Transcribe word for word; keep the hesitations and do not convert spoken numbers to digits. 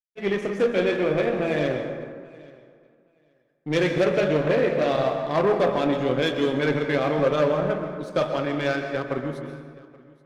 के लिए सबसे पहले जो है मैं मेरे घर का जो है एक आर ओ का पानी जो है जो मेरे घर पे आर ओ लगा हुआ है उसका पानी मैं यहाँ पर यूज